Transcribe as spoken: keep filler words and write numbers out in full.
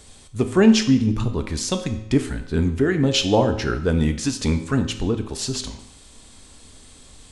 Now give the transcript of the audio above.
The French reading public is something different and very much larger than the existing French political system.